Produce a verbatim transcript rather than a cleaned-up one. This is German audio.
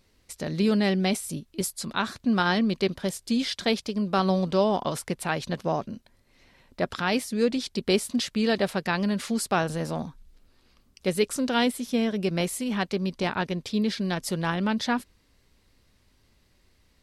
Lionel Messi ist zum achten Mal mit dem prestigeträchtigen Ballon d'Or ausgezeichnet worden. Der Preis würdigt die besten Spieler der vergangenen Fußballsaison. Der sechsunddreißigjährige Messi hatte mit der argentinischen Nationalmannschaft